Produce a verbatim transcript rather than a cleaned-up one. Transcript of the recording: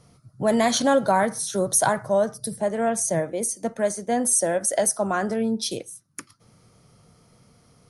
When National Guard troops are called to federal service, the President serves as Commander-in-Chief.